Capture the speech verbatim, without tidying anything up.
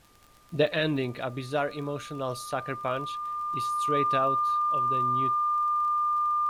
The ending, a bizarre emotional sucker punch, is straight out of the new